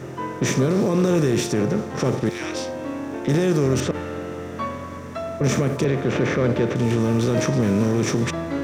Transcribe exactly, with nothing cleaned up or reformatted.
düşünüyorum. Onları değiştirdim. Ufak bir cihaz. İleri doğrusu konuşmak gerekiyorsa şu anki yatırımcılarımızdan çok memnun. Orada çok